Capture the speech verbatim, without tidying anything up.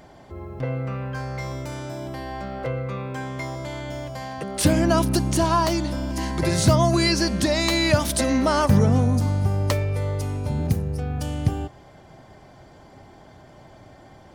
Turn off the tide, but there's always a day of tomorrow.